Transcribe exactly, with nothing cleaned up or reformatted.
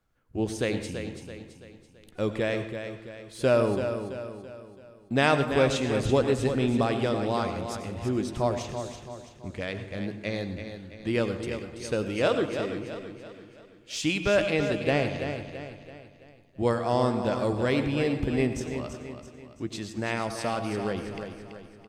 will say to you. Okay? So, now the question is, what does it mean by young lions, and who is Tarshish? Okay? And and the other two. So the other two, Sheba and Dedan, were on the Arabian Peninsula, which is now Saudi Arabia.